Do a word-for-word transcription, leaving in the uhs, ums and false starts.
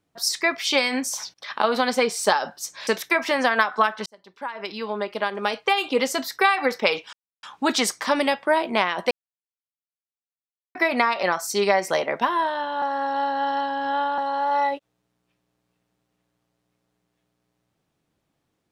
Subscriptions, I always want to say subs. Subscriptions are not blocked or set to private. You will make it onto my thank you to subscribers page, which is coming up right now. Thank you. Have a great night, and I'll see you guys later. Bye.